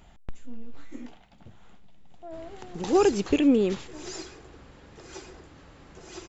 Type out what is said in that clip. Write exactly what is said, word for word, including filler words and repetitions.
в городе Перми.